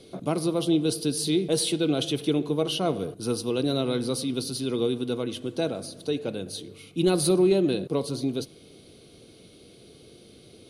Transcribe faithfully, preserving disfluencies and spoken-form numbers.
Bardzo ważnej inwestycji S siedemnaście w kierunku Warszawy. Zezwolenia na realizację inwestycji drogowej wydawaliśmy teraz, w tej kadencji już. I nadzorujemy proces inwestycji.